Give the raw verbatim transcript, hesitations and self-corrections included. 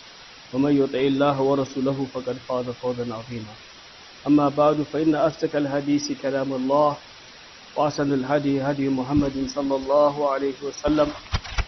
ومن يطع الله ورسوله فقد فاز فوزا عظيما. أما بعد فإن أصدق الحديث كلام الله وأحسن الهدي هدي محمد صلى الله عليه وسلم